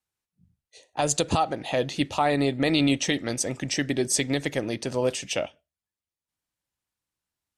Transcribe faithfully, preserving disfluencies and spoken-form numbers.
As department head, he pioneered many new treatments and contributed significantly to the literature.